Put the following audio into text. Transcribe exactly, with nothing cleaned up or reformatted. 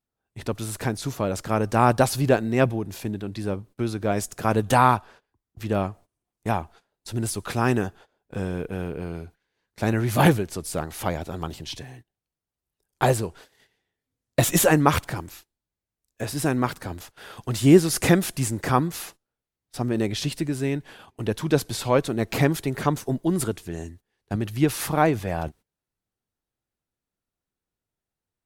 Ich glaube, das ist kein Zufall, dass gerade da das wieder einen Nährboden findet und dieser böse Geist gerade da wieder, ja, zumindest so kleine, äh, äh, kleine Revivals sozusagen feiert an manchen Stellen. Also, es ist ein Machtkampf. Es ist ein Machtkampf. Und Jesus kämpft diesen Kampf, das haben wir in der Geschichte gesehen, und er tut das bis heute und er kämpft den Kampf um unsretwillen, damit wir frei werden.